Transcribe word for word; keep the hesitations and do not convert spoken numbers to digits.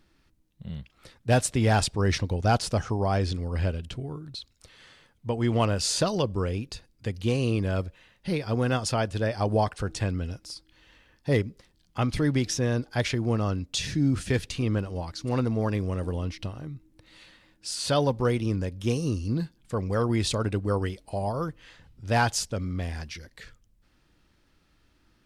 Mm. That's the aspirational goal. That's the horizon we're headed towards. But we want to celebrate the gain of, hey, I went outside today. I walked for ten minutes. Hey, I'm three weeks in. I actually went on two fifteen-minute walks, one in the morning, one over lunchtime. Celebrating the gain from where we started to where we are, that's the magic.